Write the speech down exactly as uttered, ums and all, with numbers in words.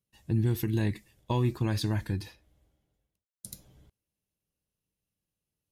and Wilfred Legg all equalised the record.